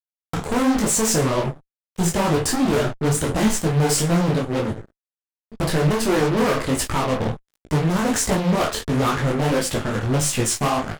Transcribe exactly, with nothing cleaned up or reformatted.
According to Cicero, his daughter Tullia was the best and most learned of women, but her literary work, it's probable, did not extend much beyond her letters to her illustrious father.